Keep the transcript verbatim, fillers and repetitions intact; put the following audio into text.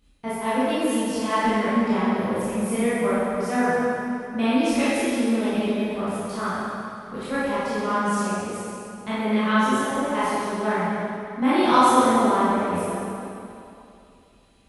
As everything seems to have been written down, it was considered worth preserving. Manuscripts accumulated in the course of time, which were kept in monasteries, and in the houses of professors of learning, many also in the libraries of